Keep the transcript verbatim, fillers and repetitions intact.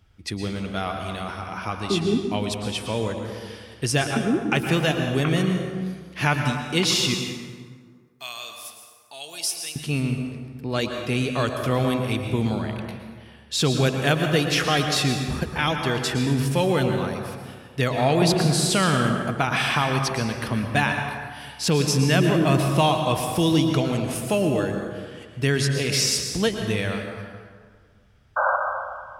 to women about, you know, how, how they should mm-hmm. always push forward, is that mm-hmm. I, I feel that women have the issue of always thinking like they are throwing a boomerang. So whatever they try to put out there to move forward in life, they're always concerned about how it's going to come back. So it's never a thought of fully going forward. There's a split there